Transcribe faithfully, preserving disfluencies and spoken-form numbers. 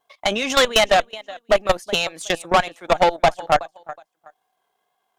And usually we end up, like most games, just running through the whole western part.